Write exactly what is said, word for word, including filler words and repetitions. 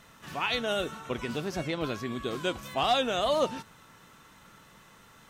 Final, porque entonces hacíamos así mucho, The Final.